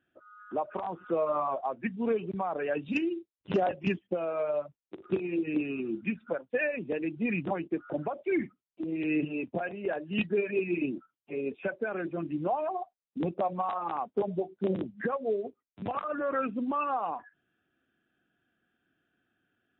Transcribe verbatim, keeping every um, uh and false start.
La France a vigoureusement réagi. Djihadistes s'est dispersés, j'allais dire, ils ont été combattus. Et Paris a libéré certaines régions du Nord, notamment Tombouctou, Gao. Malheureusement,